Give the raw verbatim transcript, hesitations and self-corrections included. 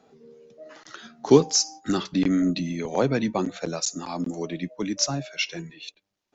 Kurz nachdem die Räuber die Bank verlassen haben, wurde die Polizei verständigt.